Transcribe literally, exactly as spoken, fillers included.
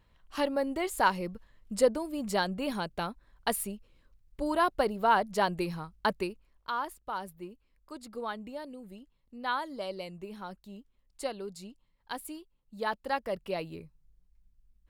ਹਰਿਮੰਦਰ ਸਾਹਿਬ ਜਦੋਂ ਵੀ ਜਾਂਦੇ ਹਾਂ ਤਾਂ ਅਸੀਂ ਪੂਰਾ ਪਰਿਵਾਰ ਜਾਂਦੇ ਹਾਂ ਅਤੇ ਆਸ ਪਾਸ ਦੇ ਕੁੱਝ ਗੁਆਂਢੀਆਂ ਨੂੰ ਵੀ ਨਾਲ ਲੈ ਲੈਂਦੇ ਹਾਂ ਕਿ ਚੱਲੋਂ ਜੀ ਅਸੀਂ ਯਾਤਰਾ ਕਰਕੇ ਆਈਏ